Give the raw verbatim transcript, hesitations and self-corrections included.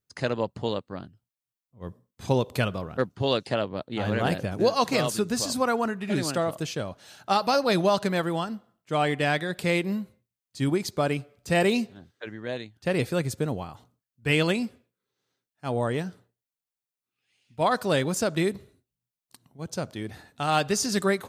kettlebell pull-up run. Or pull-up kettlebell run. Or pull-up kettlebell. Yeah, I like that. Well, okay, so this is what I wanted to do to start off the show. Uh, by the way, welcome, everyone. Draw your dagger. Caden, two weeks, buddy. Teddy. Yeah, gotta be ready. Teddy, I feel like it's been a while. Bailey, how are you? Barclay, what's up, dude? What's up, dude? Uh, this is a great